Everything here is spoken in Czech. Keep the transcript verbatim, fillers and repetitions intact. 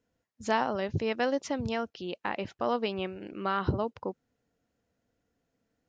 Záliv je velice mělký a i v polovině má hloubku